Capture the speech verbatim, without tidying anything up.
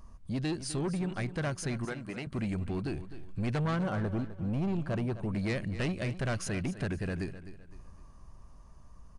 இது சோடியம் ஐதராக்சைடுடன் வினைபுரியும் போது மிதமான அளவில் நீரில் கரையக்கூடிய டை ஐதராக்சைடை தருகிறது.